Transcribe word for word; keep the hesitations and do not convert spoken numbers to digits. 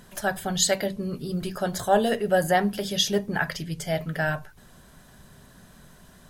Der Auftrag von Shackleton ihm die Kontrolle über sämtliche Schlittenaktivitäten gab.